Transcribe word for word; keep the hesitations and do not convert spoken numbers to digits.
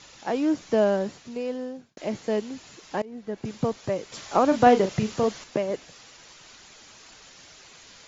I use the snail essence. I use the pimple patch. I want to buy the pimple patch.